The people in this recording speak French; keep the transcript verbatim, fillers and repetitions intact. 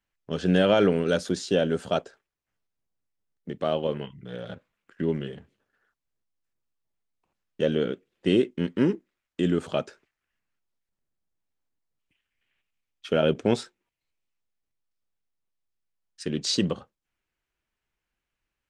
En général, on l'associe à l'Euphrate, mais pas à Rome, hein, mais, euh, plus haut, mais il y a le T, hum, hum, et l'Euphrate. Tu as la réponse? C'est le Tibre.